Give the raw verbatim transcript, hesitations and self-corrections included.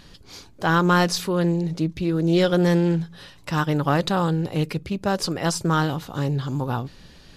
Damals fuhren die Pionierinnen Karin Reuter und Elke Pieper zum ersten Mal auf einen Hamburger